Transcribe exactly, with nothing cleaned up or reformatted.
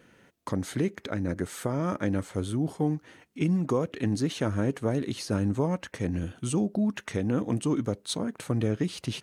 Konflikt, einer Gefahr, einer Versuchung, in Gott in Sicherheit, weil ich sein Wort kenne, so gut kenne und so überzeugt von der Richtigkeit